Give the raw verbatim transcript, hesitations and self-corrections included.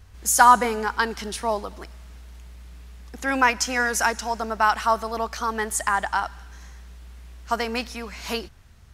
sobbing uncontrollably. Through my tears, I told them about how the little comments add up, how they make you hate